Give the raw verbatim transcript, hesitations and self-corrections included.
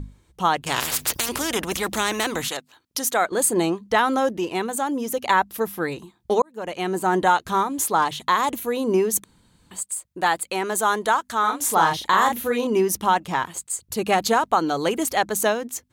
Podcasts included with your Prime membership. To start listening, download the Amazon Music app for free or go to amazon.com slash ad-free news podcasts. That's amazon.com slash ad-free news podcasts to catch up on the latest episodes,